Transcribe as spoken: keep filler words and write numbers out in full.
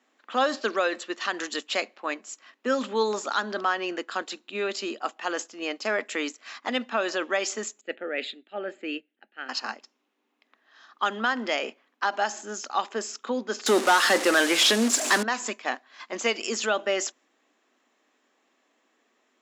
close the roads with hundreds of checkpoints, build walls undermining the contiguity of Palestinian territories, and impose a racist separation policy, apartheid. On Monday, Abbas's office called the Surbaha demolitions a massacre and said Israel bears